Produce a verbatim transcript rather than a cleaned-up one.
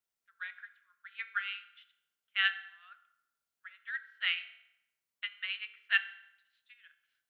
The records were rearranged, cataloged, rendered safe, and made accessible to students.